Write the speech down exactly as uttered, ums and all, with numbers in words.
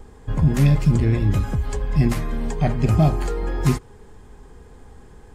conveyor kindling, and at the back